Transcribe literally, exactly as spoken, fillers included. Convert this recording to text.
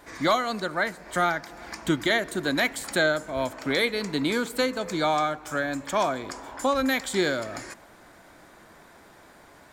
You're on the right track to get to the next step of creating the new state-of-the-art trend toy for the next year.